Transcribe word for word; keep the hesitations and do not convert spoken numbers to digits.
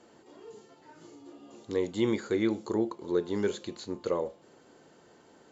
найди михаил круг владимирский централ